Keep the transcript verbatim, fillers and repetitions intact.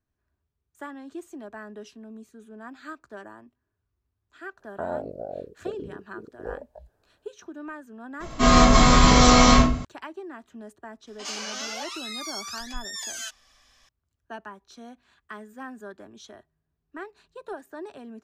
زنایی که سینه بنداشون رو میسوزونن حق دارن. حق دارن. خیلی هم حق دارن. هیچ کدوم از اونا نتونست که اگه نتونست بچه به دنیا بیاره دنیا به آخر نرسه و بچه از زن زاده میشه. من یه داستان علمی